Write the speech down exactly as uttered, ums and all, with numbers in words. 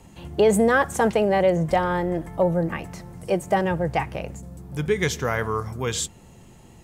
is not something that is done overnight. It's done over decades. The biggest driver was